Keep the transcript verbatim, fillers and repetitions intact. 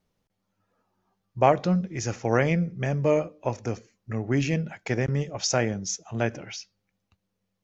Barton is a foreign member of the Norwegian Academy of Science and Letters.